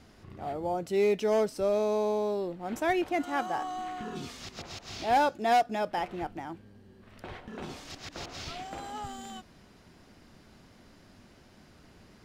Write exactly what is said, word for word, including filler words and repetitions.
I want to eat your soul. I'm sorry you can't have that. Nope, nope, nope. Backing up now.